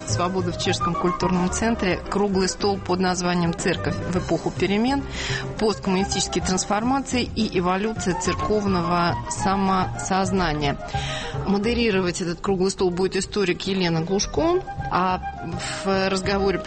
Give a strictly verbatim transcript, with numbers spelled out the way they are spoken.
свободы в Чешском культурном центре круглый стол под названием «Церковь в эпоху перемен. Посткоммунистические трансформации и эволюция церковного самосознания». Модерировать этот круглый стол будет историк Елена Глушко, а в разговоре